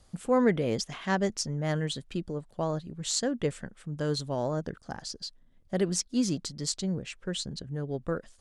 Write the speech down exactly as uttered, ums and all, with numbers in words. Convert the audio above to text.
In former days, the habits and manners of people of quality were so different from those of all other classes that it was easy to distinguish persons of noble birth.